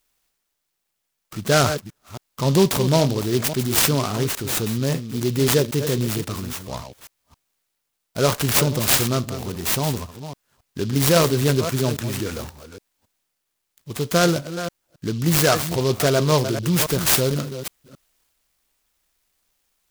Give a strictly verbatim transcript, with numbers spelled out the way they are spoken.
Plus tard, quand d'autres membres de l'expédition arrivent au sommet, il est déjà tétanisé par le froid. Alors qu'ils sont en chemin pour redescendre, le blizzard devient de plus en plus violent. Au total, le blizzard provoqua la mort de douze personnes